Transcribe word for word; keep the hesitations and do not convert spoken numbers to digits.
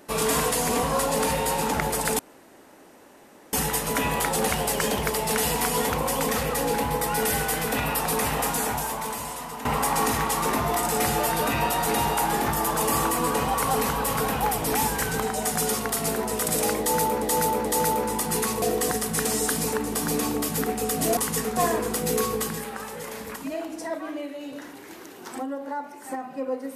सबके वजह